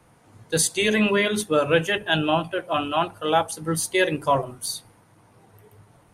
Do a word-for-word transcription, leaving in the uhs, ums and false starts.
The steering wheels were rigid and mounted on non-collapsible steering columns.